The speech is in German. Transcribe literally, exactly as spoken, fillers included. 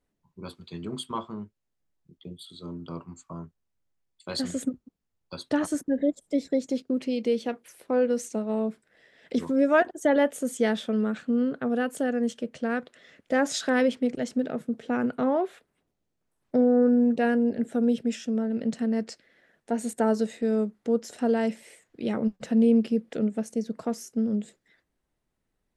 was mit den Jungs machen, mit denen zusammen da rumfahren. Ich weiß Das nicht, ist, das das passt. ist eine richtig, richtig gute Idee. Ich habe voll Lust darauf. Ich, So. wir wollten es ja letztes Jahr schon machen, aber da hat es leider nicht geklappt. Das schreibe ich mir gleich mit auf den Plan auf. Und dann informiere ich mich schon mal im Internet, was es da so für Bootsverleih, ja, Unternehmen gibt und was die so kosten und